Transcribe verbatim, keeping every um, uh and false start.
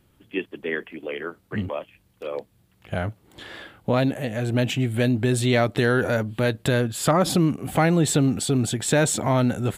just a day or two later, pretty mm. much. So. Okay. Well, and as mentioned, you've been busy out there, uh, but uh, saw some finally some some success on the